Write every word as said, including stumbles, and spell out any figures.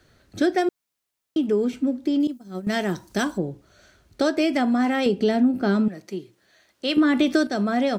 જો તમે દોષ મુક્તિની ભાવના રાખતા હો તો તે તમારા એકલાનું કામ નથી. એ માટે તો તમારે